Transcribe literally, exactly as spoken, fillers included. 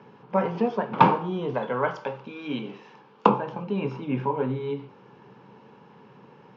but it's just like brownie, it's like the rice patty. It's like something you see before already.